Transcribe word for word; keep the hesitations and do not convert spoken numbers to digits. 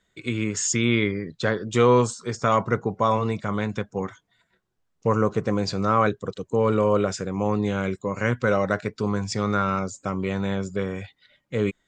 Y sí, ya, yo estaba preocupado únicamente por, por lo que te mencionaba, el protocolo, la ceremonia, el correr, pero ahora que tú mencionas también es de evitar